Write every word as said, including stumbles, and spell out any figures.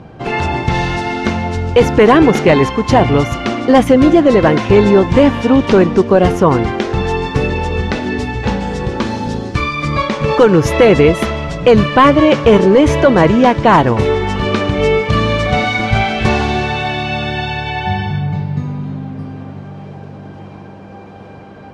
Esperamos que al escucharlos, la semilla del Evangelio dé fruto en tu corazón. Con ustedes, el Padre Ernesto María Caro.